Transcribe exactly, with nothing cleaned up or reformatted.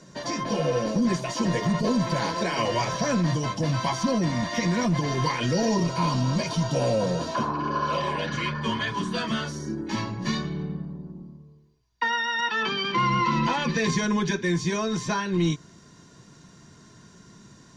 Una estación de Grupo Ultra, trabajando con pasión, generando valor a México. Todo ranchito me gusta más. Atención, mucha atención, San Miguel.